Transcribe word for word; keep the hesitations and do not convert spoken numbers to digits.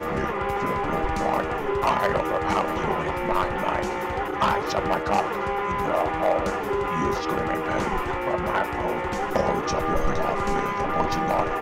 I overpower you with my might. I set my cup in your hole. You scream in pain from my phone. Hold up your head off with a watching on it.